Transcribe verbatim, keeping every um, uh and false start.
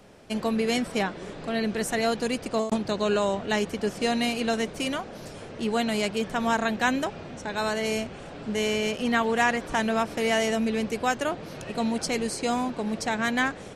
En convivencia con el empresariado turístico junto con los, las instituciones y los destinos. Y bueno, y aquí estamos arrancando, se acaba de, de inaugurar esta nueva feria de dos mil veinticuatro y con mucha ilusión, con muchas ganas.